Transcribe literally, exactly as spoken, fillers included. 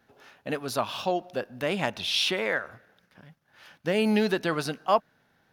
And it was a hope that they had to share. Okay? They knew that there was an up